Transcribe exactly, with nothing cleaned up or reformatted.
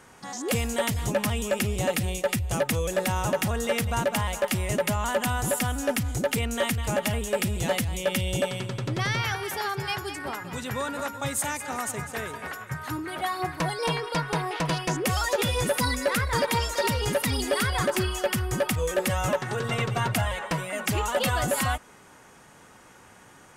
केना घुमैया हे त बोला भोले बाबा के दर्शन केना करैया हे ना उ सब हम नहीं बुझबो बुझबो न त पैसा कहां से छै हमरा भोले बाबा के दर्शन करैया सैया जी बोला भोले बाबा के दर्शन